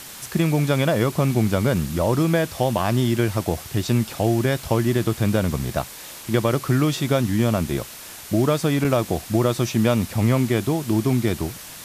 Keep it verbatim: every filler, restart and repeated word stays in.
스크린 공장이나 에어컨 공장은 여름에 더 많이 일을 하고 대신 겨울에 덜 일해도 된다는 겁니다. 이게 바로 근로시간 유연화인데요. 몰아서 일을 하고 몰아서 쉬면 경영계도 노동계도